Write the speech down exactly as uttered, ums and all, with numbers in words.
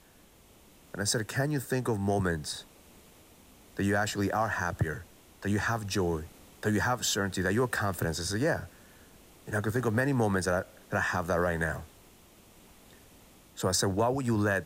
And I said, can you think of moments that you actually are happier, that you have joy, that you have certainty, that you have confidence? I said, yeah. And I could think of many moments that I, that I have that right now. So I said, why would you let